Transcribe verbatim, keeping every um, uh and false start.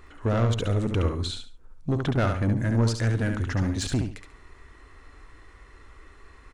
roused out of a doze, looked about him and was evidently trying to speak.